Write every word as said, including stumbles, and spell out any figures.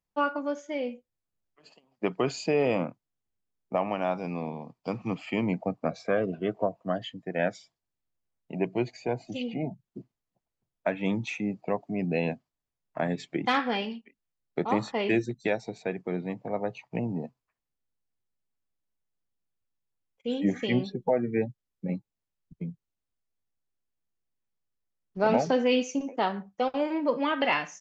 Falar com você. Sim. Depois você dá uma olhada no, tanto no filme quanto na série, vê qual que mais te interessa. E depois que você Sim, assistir, a gente troca uma ideia a respeito. tá bem. Eu tenho Ok. certeza que essa série, por exemplo, ela vai te prender. Sim, E o filme sim. você pode ver também, enfim, tá Vamos bom? fazer isso então. Então, um um abraço.